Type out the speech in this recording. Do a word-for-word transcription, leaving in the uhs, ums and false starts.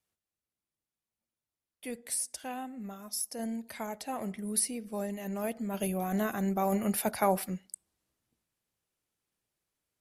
Dykstra, Marston, Carter und Lucy wollen erneut Marihuana anbauen und verkaufen.